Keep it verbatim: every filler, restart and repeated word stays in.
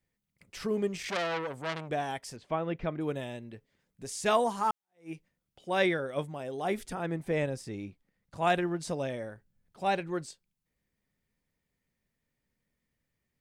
Truman Show of running backs has finally come to an end. The sell-high player of my lifetime in fantasy, Clyde Edwards-Helaire. Clyde Edwards...